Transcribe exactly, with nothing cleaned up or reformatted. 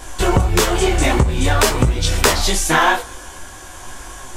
To a million and we on reach, that's just how